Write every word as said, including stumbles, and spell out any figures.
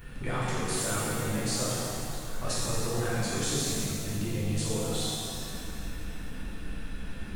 We afterwards found that the next suffered. I suppose all hands were assisting him in giving his orders.